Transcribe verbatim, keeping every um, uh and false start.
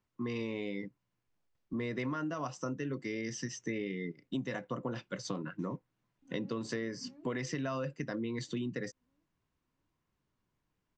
me, me demanda bastante lo que es este, interactuar con las personas, ¿no? Entonces, Ujú. por ese lado es que también estoy interesado